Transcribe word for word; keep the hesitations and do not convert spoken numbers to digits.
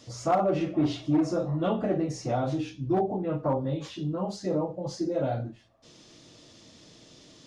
Salas de pesquisa não credenciadas documentalmente não serão consideradas.